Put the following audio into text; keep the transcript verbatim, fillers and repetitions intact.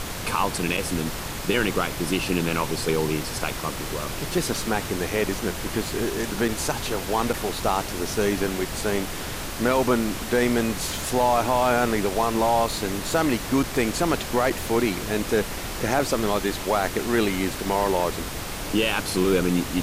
Carlton and Essendon, they're in a great position, and then obviously all the interstate clubs as well. It's just a smack in the head, isn't it? Because it had been such a wonderful start to the season. We'd seen Melbourne Demons fly high, only the one loss, and so many good things, so much great footy, and to, to have something like this whack, it really is demoralising. Yeah, absolutely. I mean, you, you